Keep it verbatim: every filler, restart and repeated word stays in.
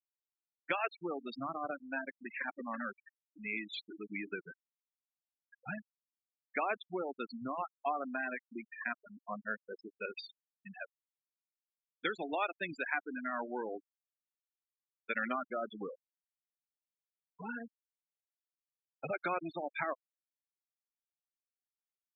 God's will does not automatically happen on earth in the age that we live in. Right? God's will does not automatically happen on earth as it does in heaven. There's a lot of things that happen in our world that are not God's will. What? I thought God was all powerful.